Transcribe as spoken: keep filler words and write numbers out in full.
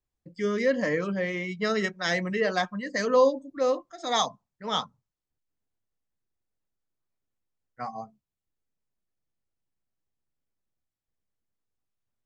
Chưa giới thiệu thì nhân dịp này mình đi Đà Lạt mình giới thiệu luôn cũng được, có sao đâu, đúng không? Rồi.